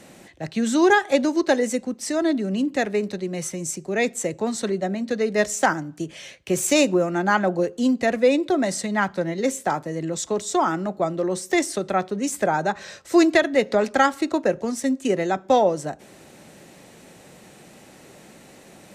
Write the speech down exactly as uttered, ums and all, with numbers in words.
La chiusura è dovuta all'esecuzione di un intervento di messa in sicurezza e consolidamento dei versanti, che segue un analogo intervento messo in atto nell'estate dello scorso anno, quando lo stesso tratto di strada fu interdetto al traffico per consentire la posa